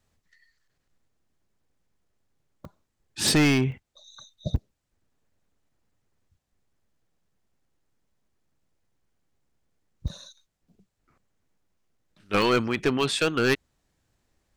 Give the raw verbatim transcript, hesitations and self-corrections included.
Sim. Não, é muito emocionante.